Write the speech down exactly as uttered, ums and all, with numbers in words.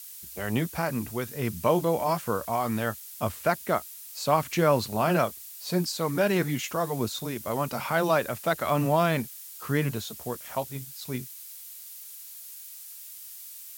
Their new patent with a BOGO offer on their Effeka soft gels lineup. Since so many of you struggle with sleep, I want to highlight Effeka Unwind, created to support healthy sleep.